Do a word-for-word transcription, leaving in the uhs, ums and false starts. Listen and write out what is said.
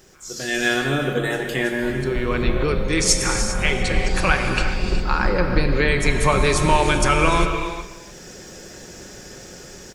The banana, the banana cannon. Do you any good this time, Agent Clank? I have been waiting for this moment a long